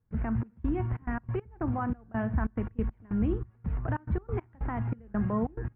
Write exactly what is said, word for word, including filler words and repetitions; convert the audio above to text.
កម្ពុជាថាពានរង្វាន់ Nobel សន្តិភាពឆ្នាំនេះផ្ដល់ជូនអ្នកកាសែតជាលើកដំបូង